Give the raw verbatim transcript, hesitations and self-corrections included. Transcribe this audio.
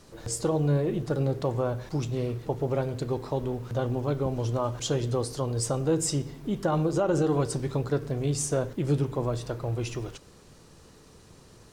Strony internetowe, później po pobraniu tego kodu darmowego można przejść do strony Sandecji i tam zarezerwować sobie konkretne miejsce i wydrukować taką wejścióweczkę.